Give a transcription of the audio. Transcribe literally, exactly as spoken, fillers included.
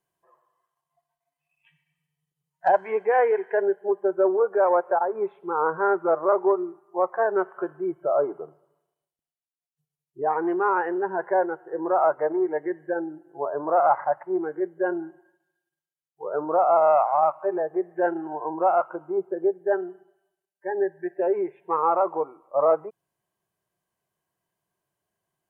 أبيجايل كانت متزوجة وتعيش مع هذا الرجل وكانت قديسة أيضا، يعني مع أنها كانت امرأة جميلة جدا وامرأة حكيمة جدا وامرأة عاقلة جدا وامرأة قديسة جدا، كانت بتعيش مع رجل رديء